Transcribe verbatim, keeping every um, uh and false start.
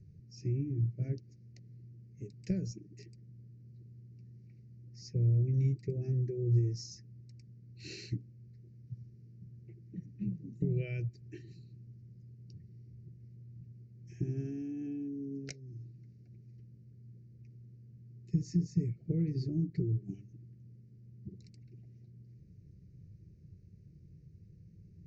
See, in fact, it doesn't. So we need to undo this. What? Um, this is a horizontal one.